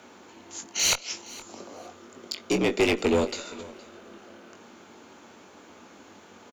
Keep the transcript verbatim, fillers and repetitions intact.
имя переплет